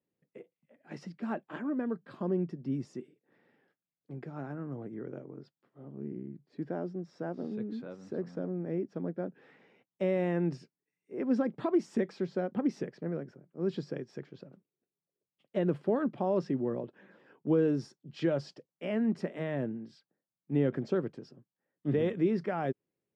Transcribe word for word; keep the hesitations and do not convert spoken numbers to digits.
I said, God, I remember coming to D C and God, I don't know what year that was, probably two thousand seven, six, seven, six, seven, eight, something like that. And it was like probably six or seven, probably six, maybe like seven. Let's just say it's six or seven. And the foreign policy world was just end to end neoconservatism. Mm-hmm. They, these guys